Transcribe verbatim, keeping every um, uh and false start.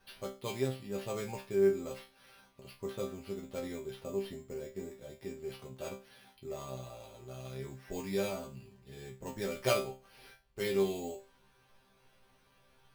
satisfactorias, y ya sabemos que las respuestas de un secretario de Estado siempre hay que, hay que descontar la, la euforia eh, propia del cargo, pero